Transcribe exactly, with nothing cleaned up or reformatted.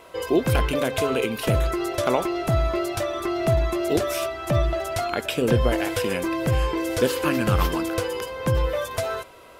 Oops, I think I killed it in check. Hello? Oops, I killed it by accident. Let's find another one.